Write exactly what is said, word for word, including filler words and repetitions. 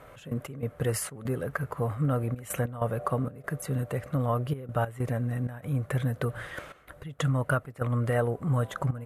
time presudile, kako mnogi misle, nove komunikacione tehnologije bazirane na internetu. Pričamo o kapitalnom delu moć komunikacije